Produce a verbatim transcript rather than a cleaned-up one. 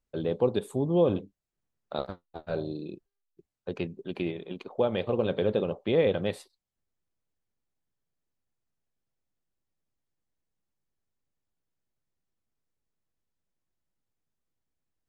al deporte fútbol, a- al, al que, el que, el que juega mejor con la pelota con los pies era Messi.